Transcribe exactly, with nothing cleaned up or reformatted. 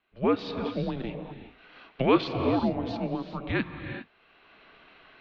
Bless his holy name. Bless the Lord, O my soul, and forget